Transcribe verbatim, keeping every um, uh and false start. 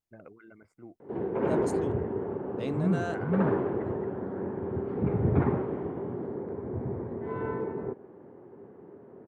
لا ولا مسلوق؟ لا مسلوق، لان انا